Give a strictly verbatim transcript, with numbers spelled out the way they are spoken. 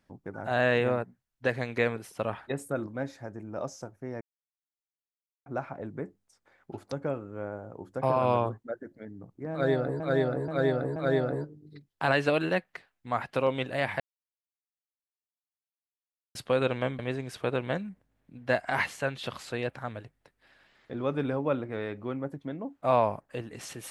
وكده كان جامد. ايوه، ده كان جامد الصراحه. يسطا المشهد اللي اثر فيا، لحق البيت وافتكر وافتكر ان البيت اه، ماتت منه. يا ايوه لهوي ايوه يا ايوه لهوي ايوه يا ايوه لهوي يا ايوه ايوه ايوه. لهوي. انا عايز اقول لك مع احترامي لاي حاجه، سبايدر مان، اميزنج سبايدر مان ده احسن شخصيه اتعملت. الواد اللي هو اللي جوين ماتت منه. اه، ال- السلسله